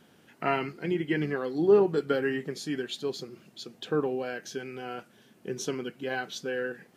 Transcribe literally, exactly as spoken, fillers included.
Um, I need to get in here a little bit better. You can see there's still some some turtle wax in uh, in some of the gaps there.